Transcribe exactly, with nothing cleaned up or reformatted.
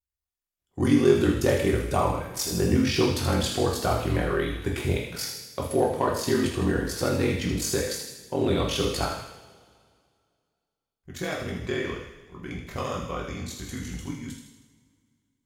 Relive their decade of dominance in the new Showtime sports documentary, The Kings, a four-part series premiering Sunday, June sixth, only on Showtime. It's happening daily. We're being conned by the institutions we used to